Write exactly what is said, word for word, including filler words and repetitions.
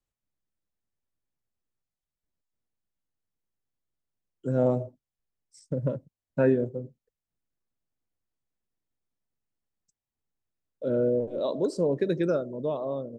اه. ايوه فاهم. آه بص، هو كده كده الموضوع اه